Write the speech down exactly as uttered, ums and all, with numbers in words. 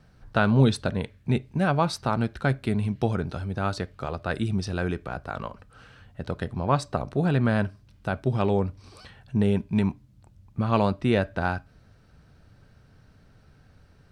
tai muista, niin, niin nämä vastaa nyt kaikkiin niihin pohdintoihin, mitä asiakkaalla tai ihmisellä ylipäätään on. Että okei, kun mä vastaan puhelimeen tai puheluun, niin, niin mä haluan tietää,